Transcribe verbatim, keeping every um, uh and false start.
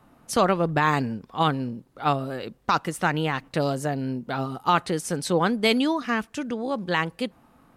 sort of a ban on uh, Pakistani actors and uh, artists and so on, then you have to do a blanket